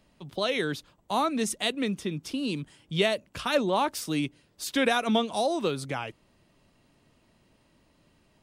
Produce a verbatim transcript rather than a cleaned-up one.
players on this Edmonton team, yet Kyle Locksley stood out among all of those guys.